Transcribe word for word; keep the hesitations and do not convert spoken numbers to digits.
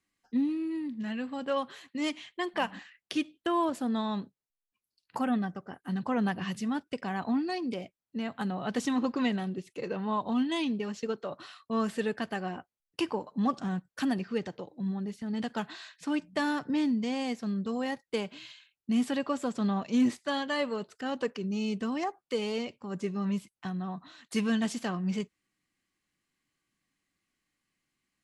うーん、なるほど。ね、なんか、うん。きっとその、コロナとか、あの、コロナが始まってからオンラインで、ね、あの、私も含めなんですけれども、オンラインでお仕事をする方が結構もあ、かなり増えたと思うんですよね。だから、そういった面で、その、どうやって、ね、それこそそのインスタライブを使う時に、どうやってこう自分を見せあの、自分らしさを見せ